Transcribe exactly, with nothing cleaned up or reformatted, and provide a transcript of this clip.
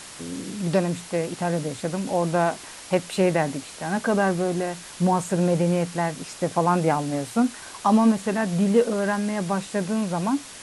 bir dönem işte İtalya'da yaşadım. Orada hep şey derdik işte ne kadar böyle muasır medeniyetler işte falan diye anlıyorsun. Ama mesela dili öğrenmeye başladığın zaman